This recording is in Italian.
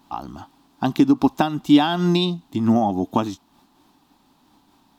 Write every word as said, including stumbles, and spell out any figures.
Alma. Anche dopo tanti anni, di nuovo quasi